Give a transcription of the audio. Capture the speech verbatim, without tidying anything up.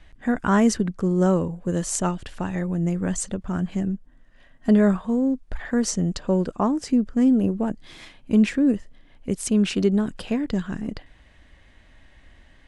Her eyes would glow with a soft fire when they rested upon him, and her whole person told all too plainly what, in truth, it seemed she did not care to hide.